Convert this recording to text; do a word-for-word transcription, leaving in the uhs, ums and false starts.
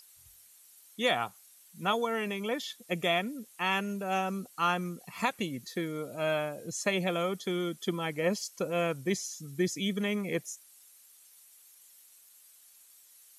Yeah, now we're in English again, and um, I'm happy to uh, say hello to to my guest uh, this this evening. It's